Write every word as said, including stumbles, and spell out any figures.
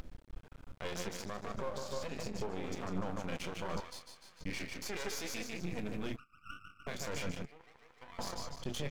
I assist my boss, editing employees and non-financial advisors. You should consider seeking independent legal taxation to check